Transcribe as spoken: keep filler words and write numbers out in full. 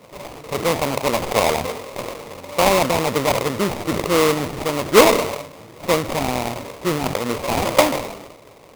perché sono sulla scuola. Poi abbiamo diversi dischi che non ci sono più, senza più una distanza.